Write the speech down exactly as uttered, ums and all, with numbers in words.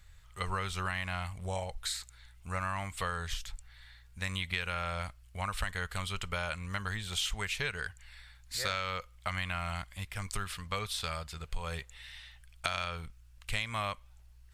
a Rosarena walks, runner on first. Then you get a Wander Franco comes with the bat, and remember he's a switch hitter. Yeah. So I mean, uh, he come through from both sides of the plate. Uh, came up,